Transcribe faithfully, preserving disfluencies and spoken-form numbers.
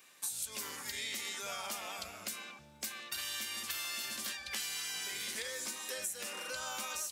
su vida. Mi gente se rasga